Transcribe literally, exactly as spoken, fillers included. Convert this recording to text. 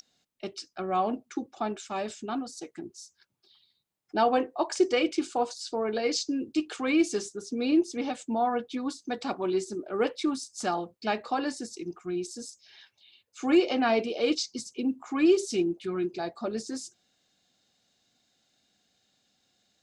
at around two point five nanoseconds. Now, when oxidative phosphorylation decreases, this means we have more reduced metabolism, a reduced cell, glycolysis increases. Free N A D H is increasing during glycolysis.